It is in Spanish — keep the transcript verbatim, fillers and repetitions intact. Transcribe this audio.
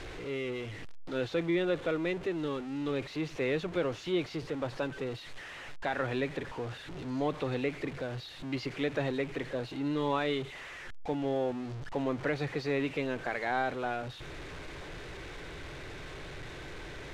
eh, donde estoy viviendo actualmente no, no existe eso, pero sí existen bastantes carros eléctricos, motos eléctricas, bicicletas eléctricas, y no hay como, como empresas que se dediquen a cargarlas.